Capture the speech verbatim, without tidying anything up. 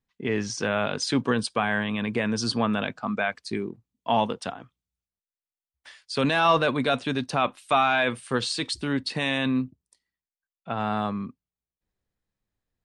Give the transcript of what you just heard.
is uh, super inspiring. And again, this is one that I come back to all the time. So now that we got through the top five for six through ten, um,